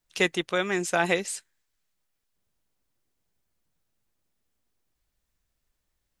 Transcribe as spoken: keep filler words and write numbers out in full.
¿Qué tipo de mensajes?